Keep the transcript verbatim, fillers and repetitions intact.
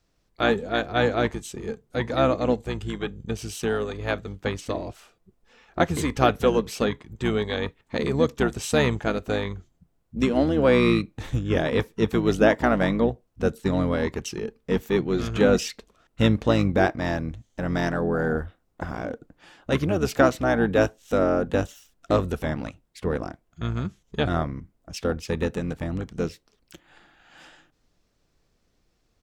I, I, I, I could see it. I, I, don't, I don't think he would necessarily have them face off. I can see Todd Phillips like doing a, hey, look, they're the same kind of thing. The only way, yeah, if, if it was that kind of angle, that's the only way I could see it. If it was mm-hmm. just him playing Batman in a manner where, uh, like, you know, the Scott Snyder death uh, death of the family storyline. Mm-hmm. Yeah. Um, I started to say death in the family, but that's...